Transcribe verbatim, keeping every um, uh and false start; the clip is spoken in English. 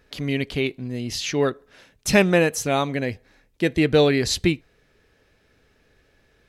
communicate in these short ten minutes that I'm going to get the ability to speak.